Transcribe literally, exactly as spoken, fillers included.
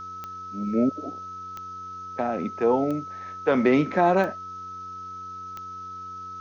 Cara, então, também, cara,